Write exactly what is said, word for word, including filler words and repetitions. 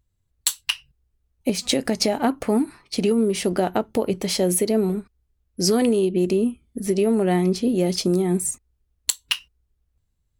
Ekicweka kya apple kiri omu maisho ga apple etashaziremu zoona ibiri ziri omu rangi ya kinyaatsi.